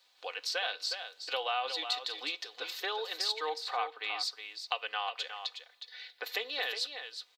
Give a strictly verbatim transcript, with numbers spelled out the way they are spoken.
what it says. It allows you to delete the fill and stroke properties of an object. The thing is,